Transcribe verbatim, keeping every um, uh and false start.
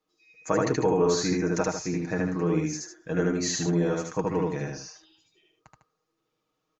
Faint o bobl sydd yn dathlu pen-blwydd yn y mis mwyaf poblogaidd?